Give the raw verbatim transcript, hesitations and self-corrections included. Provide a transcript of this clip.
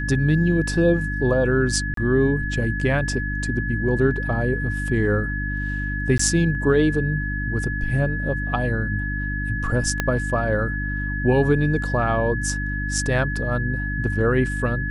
Diminutive letters grew gigantic to the bewildered eye of fear. They seemed graven with a pen of iron, impressed by fire, woven in the clouds, stamped on the very front